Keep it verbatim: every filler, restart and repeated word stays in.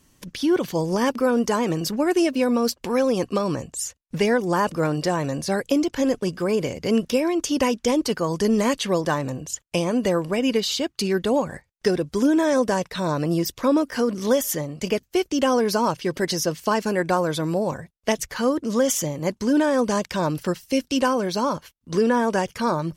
Beautiful lab-grown diamonds worthy of your most brilliant moments. Their lab-grown diamonds are independently graded and guaranteed identical to natural diamonds, and they're ready to ship to your door. Go to Blue Nile dot com and use promo code LISTEN to get fifty dollars off your purchase of five hundred dollars or more. That's code LISTEN at Blue Nile dot com for fifty dollars off. Blue Nile dot com,